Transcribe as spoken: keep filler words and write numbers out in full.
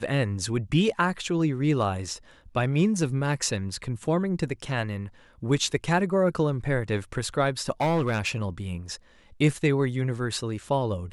ends would be actually realized by means of maxims conforming to the canon which the categorical imperative prescribes to all rational beings, if they were universally followed.